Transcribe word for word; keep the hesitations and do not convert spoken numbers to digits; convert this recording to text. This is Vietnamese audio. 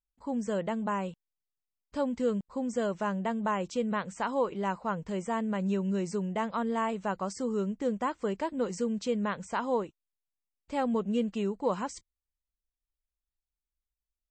Khung giờ đăng bài. Thông thường, khung giờ vàng đăng bài trên mạng xã hội là khoảng thời gian mà nhiều người dùng đang online và có xu hướng tương tác với các nội dung trên mạng xã hội. Theo một nghiên cứu của HubSpot,